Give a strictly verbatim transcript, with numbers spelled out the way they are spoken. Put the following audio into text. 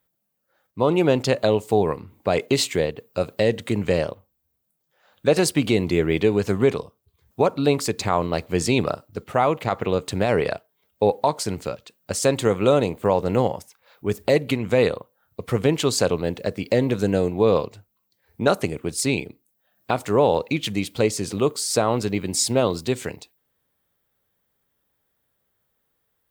Monumenta El Forum by Istred of Ed Gunvale. Let us begin, dear reader, with a riddle. What links a town like Vizima, the proud capital of Temeria, or Oxenfurt, a centre of learning for all the north, with Ed Gunvale, a provincial settlement at the end of the known world? Nothing, it would seem. After all, each of these places looks, sounds, and even smells different.